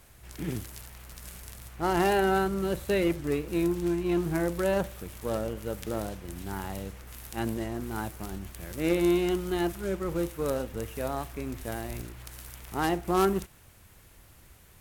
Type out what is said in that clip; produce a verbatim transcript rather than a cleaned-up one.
A hand the sabre in her breast, which was a bloody knife, and then I plunged her in that river, which was a shocking sight. I plunged